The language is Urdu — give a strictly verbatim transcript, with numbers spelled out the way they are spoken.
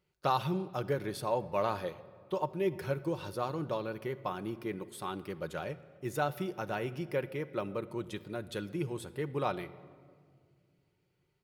تاہم اگر رساؤ بڑا ہے تو اپنے گھر کو ہزاروں ڈالر کے پانی کے نقصان کے بجائے اضافی ادائیگی کر کے پلمبر کو جتنا جلدی ہو سکے بلا لیں۔